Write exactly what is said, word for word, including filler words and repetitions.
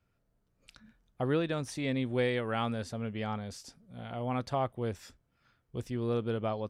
I really don't see any way around this. I'm going to be honest. Uh, I want to talk with with you a little bit about what